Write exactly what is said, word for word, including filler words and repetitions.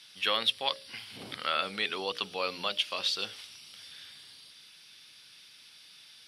JonSpot uh, made the water boil much faster.